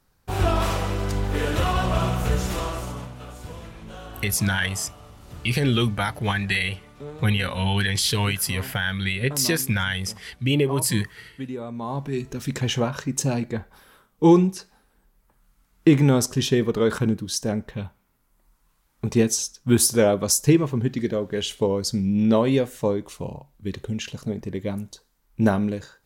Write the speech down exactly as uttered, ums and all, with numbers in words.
It's nice. You can look back one day when you're old and show it to your family. It's just nice. Being able to... Weil ich ja ein Mann bin, darf ich keine Schwäche zeigen. Und irgendein Klischee, das ihr euch ausdenken könnt. Und jetzt wisst ihr auch, was das Thema vom heutigen Tag ist, von unserem neuen Folge von «Wieder künstlich noch intelligent». Nämlich